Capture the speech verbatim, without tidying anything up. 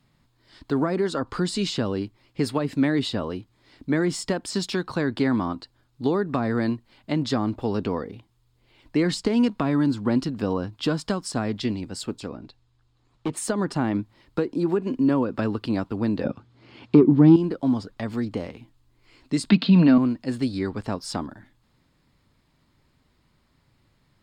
The writers are Percy Shelley, his wife Mary Shelley, Mary's stepsister Claire Guermont, Lord Byron, and John Polidori. They are staying at Byron's rented villa just outside Geneva, Switzerland. It's summertime, but you wouldn't know it by looking out the window. It rained almost every day. This became known as the year without summer.